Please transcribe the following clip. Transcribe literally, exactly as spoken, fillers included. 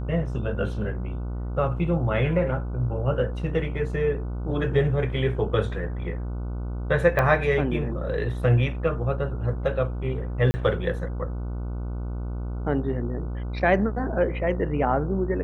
हैं सुबह दस मिनट भी, तो आपकी जो माइंड है ना बहुत अच्छे तरीके से पूरे दिन भर के लिए फोकस्ड रहती है। तो ऐसा कहा गया है हाँ कि जी हाँ जी अ, संगीत का बहुत हद तक आपकी हेल्थ पर भी असर पड़ता हाँ जी हाँ जी हाँ जी। शायद ना अ, शायद रियाज भी मुझे